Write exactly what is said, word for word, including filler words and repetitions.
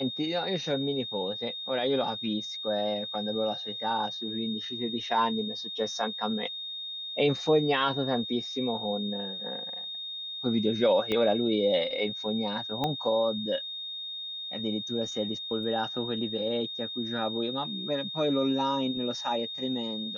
Senti, no, io c'ho il mio nipote, ora io lo capisco, eh, quando avevo la sua età, sui quindici sedici anni, mi è successo anche a me. È infognato tantissimo con, eh, con i videogiochi, ora lui è, è infognato con C O D, addirittura si è rispolverato quelli vecchi a cui giocavo io, ma ver- poi l'online, lo sai, è tremendo.